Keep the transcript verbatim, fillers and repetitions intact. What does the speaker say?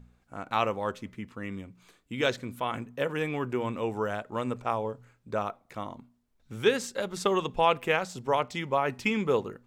uh, out of R T P Premium. You guys can find everything we're doing over at run the power dot com. This episode of the podcast is brought to you by Team Builder.